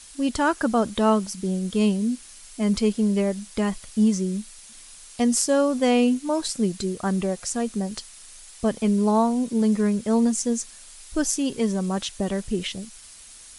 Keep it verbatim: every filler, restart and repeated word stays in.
We talk about dogs being game and taking their death easy, and so they mostly do under excitement, but in long, lingering illnesses, Pussy is a much better patient.